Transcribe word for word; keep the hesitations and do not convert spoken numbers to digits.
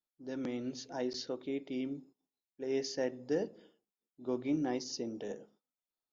The men's ice hockey team plays at the Goggin Ice Center.